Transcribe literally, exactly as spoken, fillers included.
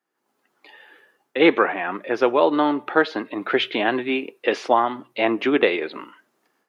Abraham is a well-known person in Christianity, Islam, and Judaism.